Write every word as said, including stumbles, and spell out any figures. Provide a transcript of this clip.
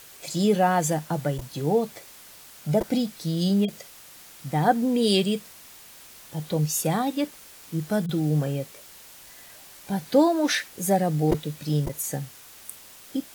три раза обойдет, да прикинет, да обмерит, потом сядет и подумает. Потом уж за работу примется.